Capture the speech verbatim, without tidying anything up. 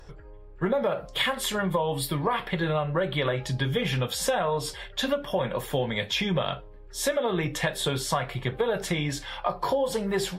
Remember, cancer involves the rapid and unregulated division of cells to the point of forming a tumour. Similarly, Tetsuo's psychic abilities are causing this